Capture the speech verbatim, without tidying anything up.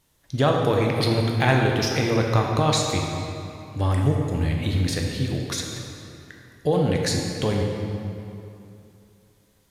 Jalkoihin osunut ällötys ei olekaan kasvi, vaan nukkuneen ihmisen hiukset. Onneksi toi